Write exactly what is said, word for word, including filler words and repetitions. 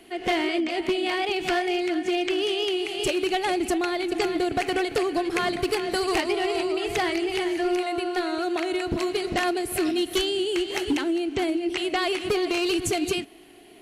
മരുഭൂവിൽ താമസുനിക്ക് നായൻ തൻ ഹിദായത്തിൽ വെളിച്ചം